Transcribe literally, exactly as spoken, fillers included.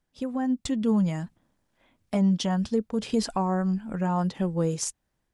He went to Dunya and gently put his arm around her waist.